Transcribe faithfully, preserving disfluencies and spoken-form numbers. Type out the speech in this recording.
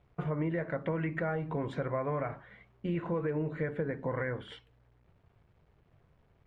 Familia católica y conservadora, hijo de un jefe de correos.